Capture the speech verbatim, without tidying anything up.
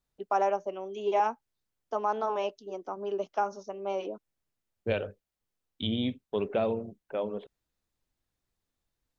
palabras en un día, tomándome quinientos mil descansos en medio. Claro. Y por cada, un- cada uno